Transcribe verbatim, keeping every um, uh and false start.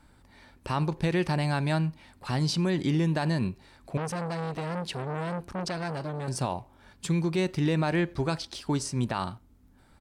반부패를 단행하면 관심을 잃는다는 공산당에 대한 교묘한 풍자가 나돌면서 중국의 딜레마를 부각시키고 있습니다.